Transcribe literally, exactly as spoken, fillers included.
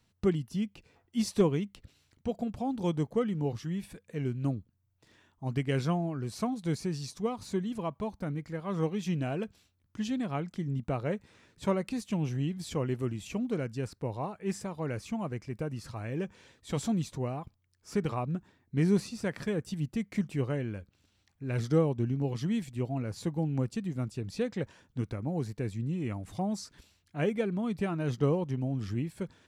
politique, historique, pour comprendre de quoi l'humour juif est le nom. En dégageant le sens de ces histoires, ce livre apporte un éclairage original, plus général qu'il n'y paraît, sur la question juive, sur l'évolution de la diaspora et sa relation avec l'État d'Israël, sur son histoire, ses drames, mais aussi sa créativité culturelle. L'âge d'or de l'humour juif durant la seconde moitié du vingtième siècle, notamment aux États-Unis et en France, a également été un âge d'or du monde juif,